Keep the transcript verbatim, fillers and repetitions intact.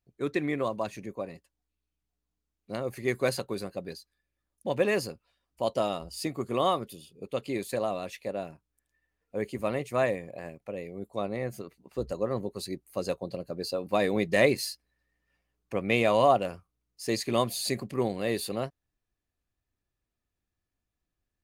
eu termino abaixo de quarenta. Né? Eu fiquei com essa coisa na cabeça. Bom, beleza. Falta cinco quilômetros. Eu tô aqui, sei lá, acho que era o equivalente, vai, é, peraí, um e quarenta. Puta, agora eu não vou conseguir fazer a conta na cabeça. Vai, um e dez para meia hora, seis quilômetros, cinco por um, é isso, né?